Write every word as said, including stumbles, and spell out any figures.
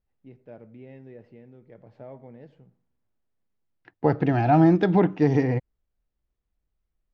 y estar viendo y haciendo qué ha pasado con eso. Pues primeramente porque